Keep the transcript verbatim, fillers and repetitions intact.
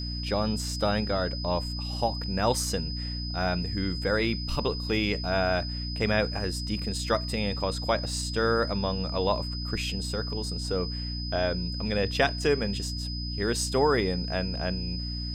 Jon Steingard of Hawk Nelson, um, who very publicly uh, came out as deconstructing and caused quite a stir among a lot of Christian circles. And so um, I'm going to chat to him and just hear his story and and and